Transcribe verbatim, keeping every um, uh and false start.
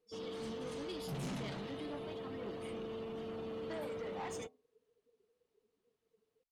写成一个历史事件，我就觉得非常的有趣。对对，而且